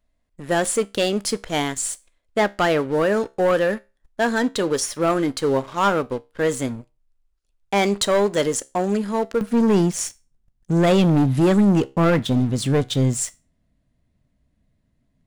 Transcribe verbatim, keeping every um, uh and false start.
Thus it came to pass that by a royal order the hunter was thrown into a horrible prison, and told that his only hope of release lay in revealing the origin of his riches.